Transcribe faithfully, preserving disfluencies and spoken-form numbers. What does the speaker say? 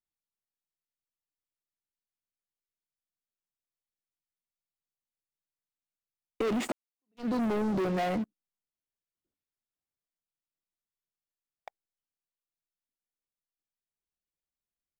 Eles estão descobrindo o mundo, né?